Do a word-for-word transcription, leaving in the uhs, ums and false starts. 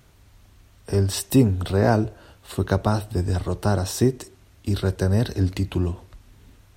El Sting real fue capaz de derrotar a Sid y retener el título.